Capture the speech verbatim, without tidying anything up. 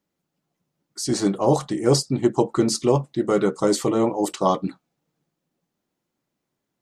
Sie sind auch die ersten Hip-Hop-Künstler, die bei der Preisverleihung auftraten.